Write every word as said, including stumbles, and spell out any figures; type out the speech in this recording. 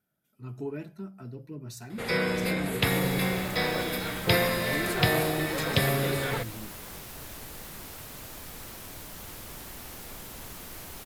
La coberta, a doble vessant,